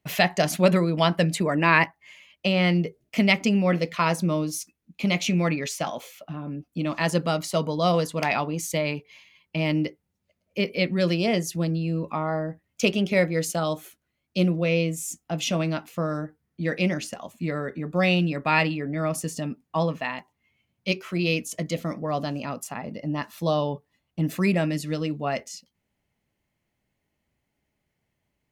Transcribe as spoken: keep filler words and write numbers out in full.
affect us whether we want them to or not. And connecting more to the cosmos connects you more to yourself. Um, you know, as above, so below is what I always say. And it, it really is when you are taking care of yourself in ways of showing up for your inner self, your, your brain, your body, your neural system, all of that. It creates a different world on the outside. And that flow and freedom is really what